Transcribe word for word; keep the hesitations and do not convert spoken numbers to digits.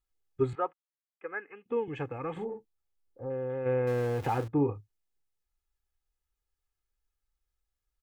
بالظبط. كمان انتوا مش هتعرفوا آه تعدوها.